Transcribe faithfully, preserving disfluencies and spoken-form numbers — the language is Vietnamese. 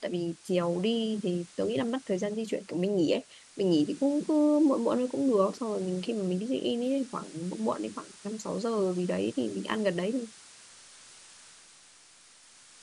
Tại vì chiều đi thì tớ nghĩ là mất thời gian di chuyển, kiểu, mình nghỉ ấy, mình nghỉ thì cũng cứ muộn muộn thôi cũng được, xong rồi mình khi mà mình đi check-in ấy khoảng muộn muộn đi khoảng năm sáu giờ gì đấy thì mình ăn gần đấy thôi.